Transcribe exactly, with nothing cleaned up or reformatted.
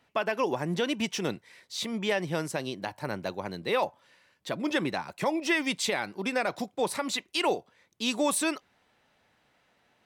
바닥을 완전히 비추는 신비한 현상이 나타난다고 하는데요. 자, 문제입니다. 경주에 위치한 우리나라 국보 삼십일 호, 이곳은